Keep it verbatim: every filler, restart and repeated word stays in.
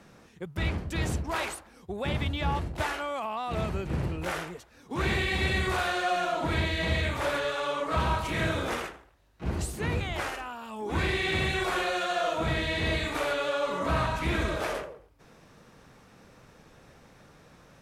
A big disgrace, waving your banner all over the place. We will, we will rock you. Sing it! Oh. We will, we will rock you.